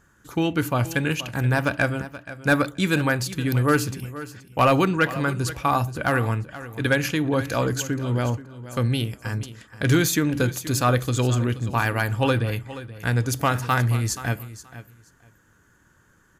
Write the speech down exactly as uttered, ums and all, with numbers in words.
School before I finished and never ever, never even went to university. While I wouldn't recommend this path to everyone, it eventually worked out extremely well for me, and I do assume that this article is also written by Ryan Holiday, and at this point in time he's a